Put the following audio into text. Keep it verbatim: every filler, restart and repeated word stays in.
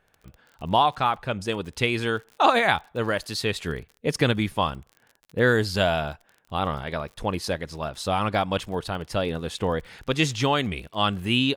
A mall cop comes in with a taser. Oh, yeah, the rest is history. It's going to be fun. There's, uh, well, I don't know, I got like twenty seconds left, so I don't got much more time to tell you another story. But just join me on the